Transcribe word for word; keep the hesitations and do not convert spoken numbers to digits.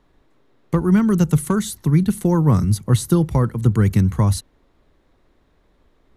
But remember that the first three to four runs are still part of the break-in process.